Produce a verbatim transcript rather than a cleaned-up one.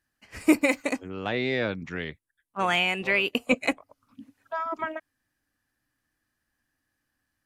Landry. Landry.